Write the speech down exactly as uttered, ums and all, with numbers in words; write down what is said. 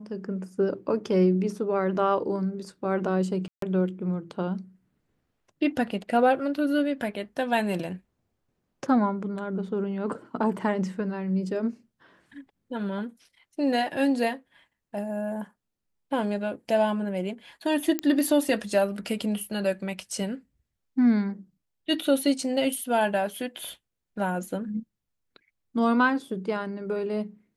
takıntısı. Okey. Bir su bardağı un, bir su bardağı şeker, dört yumurta. Bir paket kabartma tozu, bir paket de vanilin. Tamam, bunlarda sorun yok. Alternatif önermeyeceğim. Tamam. Şimdi önce eee, tamam ya da devamını vereyim. Sonra sütlü bir sos yapacağız bu kekin üstüne dökmek için. Hmm. Süt sosu için de üç su bardağı süt lazım. Normal süt yani böyle